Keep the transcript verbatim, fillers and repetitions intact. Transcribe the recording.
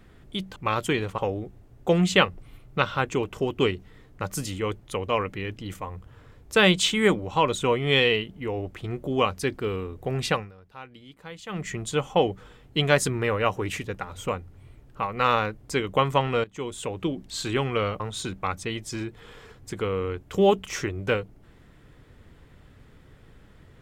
一麻醉的头攻向，那他就脱队，那自己又走到了别的地方。在七月五号的时候，因为有评估啊，这个公象呢，他离开象群之后，应该是没有要回去的打算。好，那这个官方呢，就首度使用了方式，把这一只这个脱群的